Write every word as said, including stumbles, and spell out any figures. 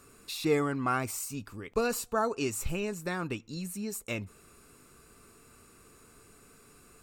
sharing my secret. Buzzsprout is hands down the easiest and